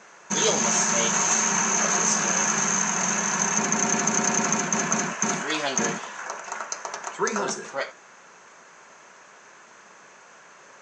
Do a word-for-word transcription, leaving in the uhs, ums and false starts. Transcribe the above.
real mistake of this game. three hundred. three hundred?